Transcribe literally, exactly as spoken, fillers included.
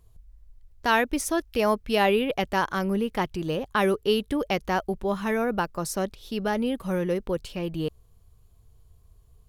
তাৰ পিছত তেওঁ প্যাৰীৰ এটা আঙুলি কাটিলে আৰু এইটো এটা উপহাৰৰ বাকচত শিৱানীৰ ঘৰলৈ পঠিয়াই দিয়ে।